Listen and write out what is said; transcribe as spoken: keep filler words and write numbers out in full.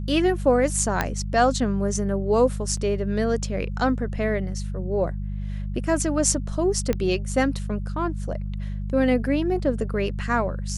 Even for its size, Belgium was in a woeful state of military unpreparedness for war, because it was supposed to be exempt from conflict through an agreement of the great powers.